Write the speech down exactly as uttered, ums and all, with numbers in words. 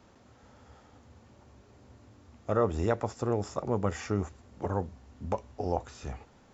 robzi я построил самую большую в роблоксе